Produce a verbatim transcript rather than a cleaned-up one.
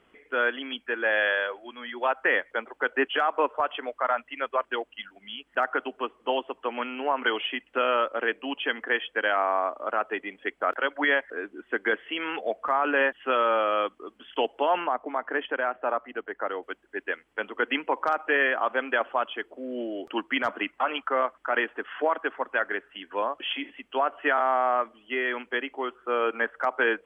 limitele unui U A T, pentru că degeaba facem o carantină doar de ochii lumii dacă după două săptămâni nu am reușit să reducem creșterea ratei de infectare. Trebuie să găsim o cale să stopăm acum creșterea asta rapidă pe care o vedem. Pentru că, din păcate, avem de a face cu tulpina britanică, care este foarte, foarte agresivă și situația e în pericol să ne scape